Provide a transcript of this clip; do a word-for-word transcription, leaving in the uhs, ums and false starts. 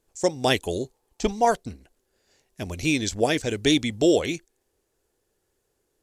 from Michael to Martin. And when he and his wife had a baby boy,